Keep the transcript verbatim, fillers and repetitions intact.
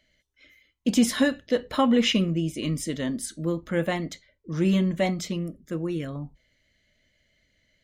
It is hoped that publishing these incidents will prevent reinventing the wheel.